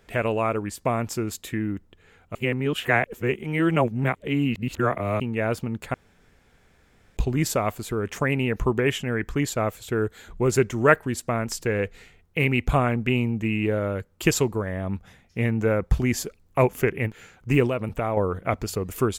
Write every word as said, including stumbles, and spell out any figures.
had a lot of responses to Emil Yasmin police officer, a trainee, a probationary police officer, was a direct response to Amy Pond being the uh, kissogram in the police outfit in the eleventh hour episode, the first